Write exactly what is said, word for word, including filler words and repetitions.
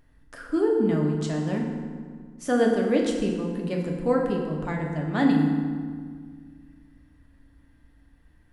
could know each other, so that the rich people could give the poor people part of their money.